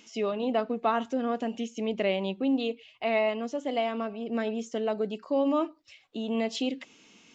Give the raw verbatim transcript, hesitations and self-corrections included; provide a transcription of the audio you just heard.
da cui partono tantissimi treni. Quindi, ehm, non so se lei ha ma vi mai visto il lago di Como, in circa